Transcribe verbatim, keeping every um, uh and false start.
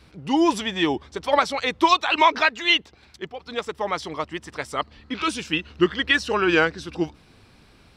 douze vidéos. Cette formation est totalement gratuite. Et pour obtenir cette formation gratuite, c'est très simple. Il te suffit de cliquer sur le lien qui se trouve